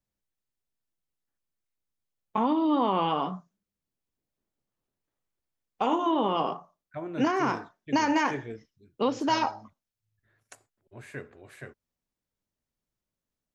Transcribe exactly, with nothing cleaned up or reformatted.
哦哦，他们的这个那这个这那那个罗斯刀。菜里面不是不是